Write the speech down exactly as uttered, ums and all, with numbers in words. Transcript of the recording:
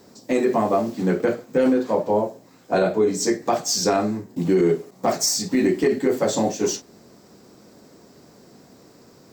indépendante qui ne per- permettra pas à la politique partisane de participer de quelque façon que ce soit